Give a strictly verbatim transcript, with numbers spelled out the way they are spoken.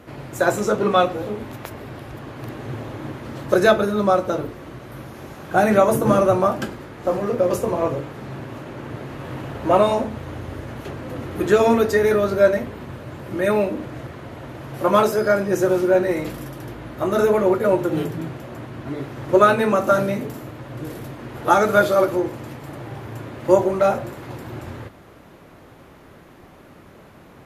శాసనసభ్యులు మారుతారు, ప్రజాప్రతినిధులు మారుతారు, కానీ వ్యవస్థ మారదమ్మా తమ్ముళ్ళు, వ్యవస్థ మారదు. మనం ఉద్యోగంలో చేరే రోజు కానీ, మేము ప్రమాణ స్వీకారం చేసే రోజు కానీ అందరిది కూడా ఒకటే ఉంటుంది. కులాన్ని మతాన్ని రాగద్వేషాలకు పోకుండా